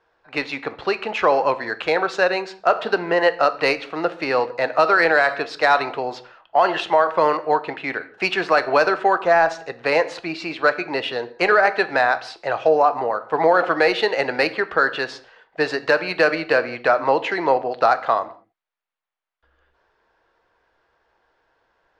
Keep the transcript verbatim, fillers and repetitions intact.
Gives you complete control over your camera settings, up-to-the-minute updates from the field, and other interactive scouting tools on your smartphone or computer. Features like weather forecast, advanced species recognition, interactive maps, and a whole lot more. For more information and to make your purchase, visit w w w dot moultrie mobile dot com.